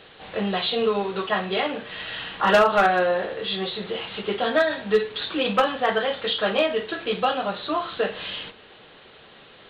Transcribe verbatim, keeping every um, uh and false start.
une machine d'eau canadienne. Alors, euh, je me suis dit, c'est étonnant, de toutes les bonnes adresses que je connais, de toutes les bonnes ressources,